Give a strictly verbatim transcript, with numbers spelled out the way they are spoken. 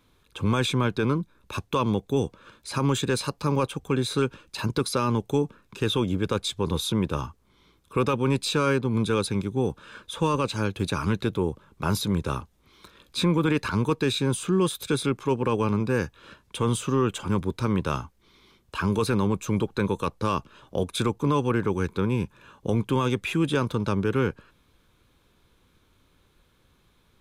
정말 심할 때는 밥도 안 먹고 사무실에 사탕과 초콜릿을 잔뜩 쌓아놓고 계속 입에다 집어넣습니다. 그러다 보니 치아에도 문제가 생기고 소화가 잘 되지 않을 때도 많습니다. 친구들이 단 것 대신 술로 스트레스를 풀어보라고 하는데 전 술을 전혀 못합니다. 단 것에 너무 중독된 것 같아 억지로 끊어버리려고 했더니 엉뚱하게 피우지 않던 담배를